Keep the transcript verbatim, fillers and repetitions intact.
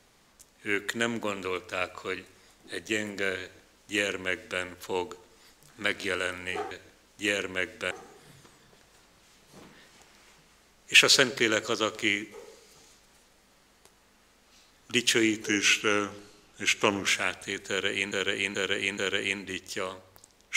Ők nem gondolták, hogy egy gyenge gyermekben fog megjelenni, gyermekben. És a Szentlélek az, aki dicsőítésre és tanúságtételre én, erre, én, erre, én, erre indítja